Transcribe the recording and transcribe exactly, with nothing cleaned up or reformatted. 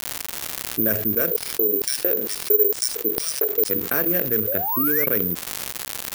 La ciudad ubicada de historia se basa en el área del castillo de Reims.